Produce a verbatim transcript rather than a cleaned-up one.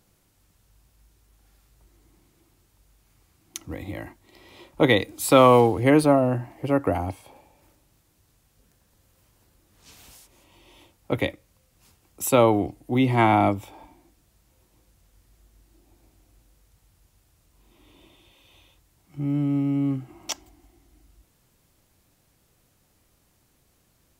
right here. Okay, so here's our here's our graph. Okay, so we have hmm,